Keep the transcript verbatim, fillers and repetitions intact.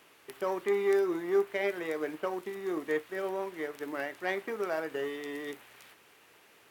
They sold to you, you can't live, and sold to you, they still won't give them rank, rank to the light of day.